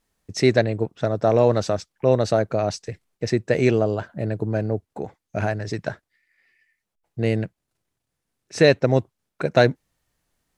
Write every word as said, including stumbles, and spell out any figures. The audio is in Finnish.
Siitä niin kuin sanotaan lounas- lounasaikaa asti ja sitten illalla ennen kuin menen nukkuu, vähän ennen sitä. Niin se, että mut, tai